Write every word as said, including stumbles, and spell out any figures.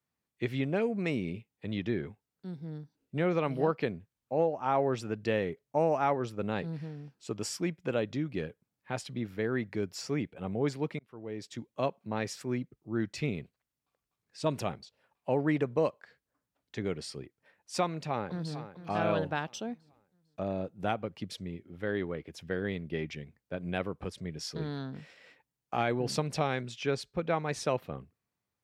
if you know me, and you do, mm-hmm. you know that I'm yeah. working all hours of the day, all hours of the night. Mm-hmm. So the sleep that I do get has to be very good sleep. And I'm always looking for ways to up my sleep routine. Sometimes I'll read a book to go to sleep. Sometimes. Mm-hmm. I'll, The Bachelor? Uh, that book keeps me very awake. It's very engaging. That never puts me to sleep. Mm. I will sometimes just put down my cell phone